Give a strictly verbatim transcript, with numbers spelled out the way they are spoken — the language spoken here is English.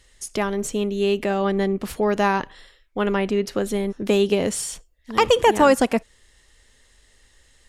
down in San Diego. And then before that, one of my dudes was in Vegas. I, I think that's yeah. always like a